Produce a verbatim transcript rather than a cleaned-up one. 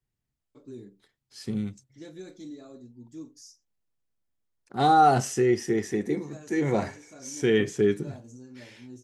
Player. Sim. Já viu aquele áudio do Jukes? Ah, sei, sei, sei. Tem, Cara, tem você vários. sabe, né? Sei, sei. Tem vários, na verdade, mas